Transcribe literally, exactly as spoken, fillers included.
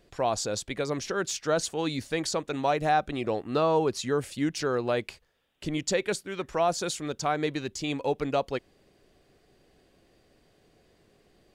process? Because I'm sure it's stressful. You think something might happen. You don't know. It's your future. Like, can you take us through the process from the time maybe the team opened up like